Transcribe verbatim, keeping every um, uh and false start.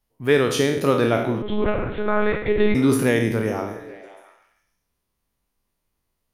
vero centro della cultura nazionale e dell'industria editoriale.